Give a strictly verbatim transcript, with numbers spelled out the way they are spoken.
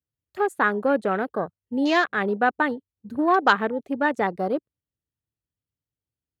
ଥ ସାଙ୍ଗ ଜଣକ ନିଆଁ ଆଣିବା ପାଇଁ ଧୂଆଁ ବାହାରୁଥିବା ଜାଗାରେ